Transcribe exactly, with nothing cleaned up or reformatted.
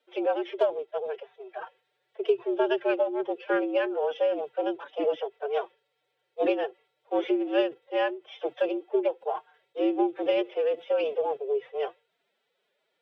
생각을 시도하고 있다고 밝혔습니다. 특히 군사적 결과물 도출을 위한 러시아의 목표는 바뀐 것이 없다며 우리는 도시들에 대한 지속적인 공격과 일부 부대의 재배치와 이동을 보고 있으며